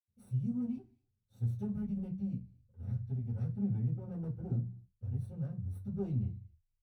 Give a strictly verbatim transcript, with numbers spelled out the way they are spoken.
సీఈఓని system బయటికి నెట్టి రాత్రికి రాత్రి వెళ్ళిపోనన్నప్పుడు పరిశ్రమ విస్తుపోయింది.